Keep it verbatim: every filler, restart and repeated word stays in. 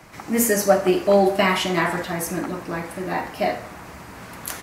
This is what the old-fashioned advertisement looked like for that kit.